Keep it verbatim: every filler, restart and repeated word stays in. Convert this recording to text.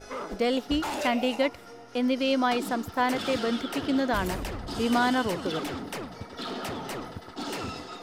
ഡൽഹി, ചണ്ഡീഗഡ് എന്നിവയുമായി സംസ്ഥാനത്തെ ബന്ധിപ്പിക്കുന്നതാണ് വിമാന റൂട്ടുകൾ.